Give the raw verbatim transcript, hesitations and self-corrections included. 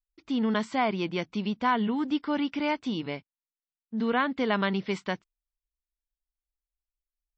in una serie di attività ludico-ricreative. Durante la manifestazione